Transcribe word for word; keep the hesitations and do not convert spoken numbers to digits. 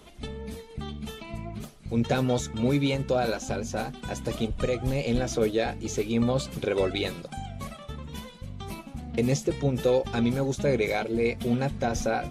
Untamos muy bien toda la salsa hasta que impregne en la soya y seguimos revolviendo. En este punto a mí me gusta agregarle una taza